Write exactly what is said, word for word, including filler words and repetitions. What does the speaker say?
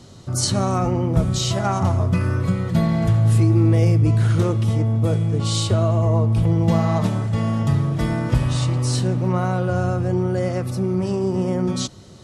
Tongue of chalk, feet may be crooked, but they sure can walk. She took my love and left me in the